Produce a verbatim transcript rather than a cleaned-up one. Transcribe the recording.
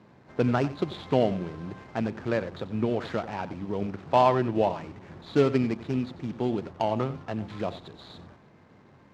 The Knights of Stormwind and the clerics of Norcia Abbey roamed far and wide, serving the king's people with honor and justice.